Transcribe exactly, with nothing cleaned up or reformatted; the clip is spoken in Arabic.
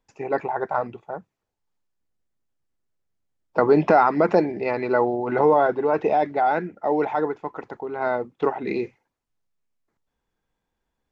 استهلاك الحاجات عنده، فاهم؟ طب انت عامة يعني لو اللي هو دلوقتي قاعد جعان، اول حاجة بتفكر تاكلها بتروح لايه؟